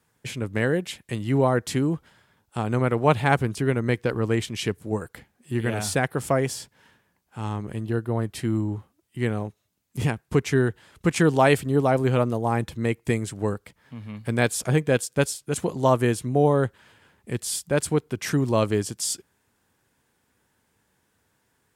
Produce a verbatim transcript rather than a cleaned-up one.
of marriage, and you are too, uh, no matter what happens, you're going to make that relationship work. You're going to yeah. sacrifice, um, and you're going to, you know, yeah, put your put your life and your livelihood on the line to make things work. Mm-hmm. And that's, I think that's that's that's what love is. More, it's that's what the true love is. It's